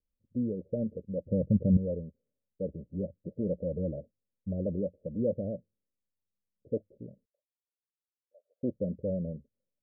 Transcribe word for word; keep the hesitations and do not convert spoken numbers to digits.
I exemplet med personplanering där det finns jättestora fördelar. Men alla vet, så blir jag så här. Klockrent. Så fort den planen